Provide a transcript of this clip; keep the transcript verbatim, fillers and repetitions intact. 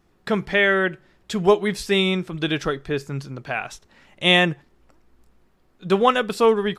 compared to what we've seen from the Detroit Pistons in the past. And the one episode we